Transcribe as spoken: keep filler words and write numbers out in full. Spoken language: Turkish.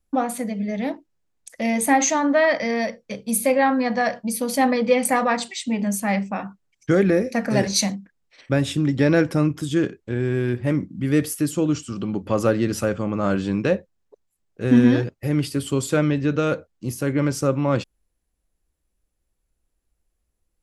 bahsedebilirim. Ee, sen şu anda e, Instagram ya da bir sosyal medya hesabı açmış mıydın sayfa Şöyle takılar e, için? ben şimdi genel tanıtıcı e, hem bir web sitesi oluşturdum bu pazar yeri sayfamın haricinde. Hı hı. E, hem işte sosyal medyada Instagram hesabımı